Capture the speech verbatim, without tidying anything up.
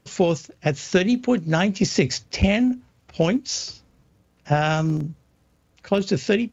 fourth at thirty point nine six, ten points, um, close to thirty